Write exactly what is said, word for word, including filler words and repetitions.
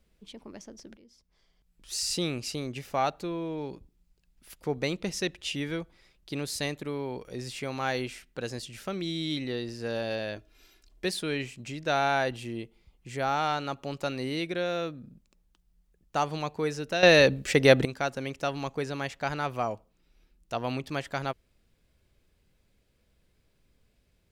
A gente tinha conversado sobre isso. Sim, sim. De fato, ficou bem perceptível que no centro existiam mais presença de famílias, é, pessoas de idade. Já na Ponta Negra, tava uma coisa, até cheguei a brincar também, que tava uma coisa mais carnaval. Tava muito mais carnaval.